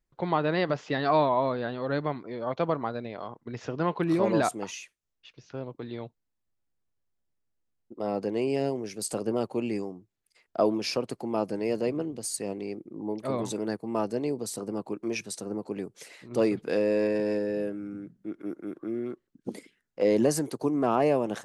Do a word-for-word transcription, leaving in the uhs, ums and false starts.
تكون معدنية بس يعني اه اه يعني قريبة م- يعتبر معدنية. اه بنستخدمها كل يوم؟ خلاص لا، ماشي. مش بنستخدمها كل يوم. معدنية ومش بستخدمها كل يوم، او مش شرط تكون معدنية دايما، بس يعني ممكن اه جزء منها يكون معدني وبستخدمها كل مش بستخدمها كل يوم. طيب بالظبط. آم، م- م- م- م. آه، لازم تكون معايا وانا